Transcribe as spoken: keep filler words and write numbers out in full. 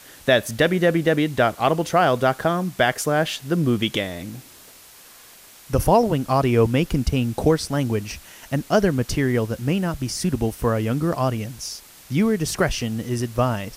That's www.audibletrial.com backslash the movie gang. The following audio may contain coarse language and other material that may not be suitable for a younger audience. Viewer discretion is advised.